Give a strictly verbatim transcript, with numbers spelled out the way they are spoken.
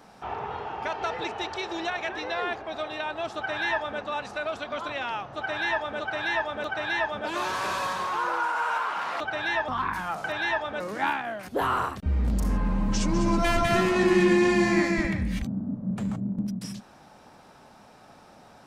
Καταπληκτική δουλειά για την ΑΕΚ με τον Ιρανό στο τελείωμα με το αριστερό στο είκοσι τρία. Το τελείωμα με το τελείωμα με το τελείωμα με το το τελείωμα τελείωμα με το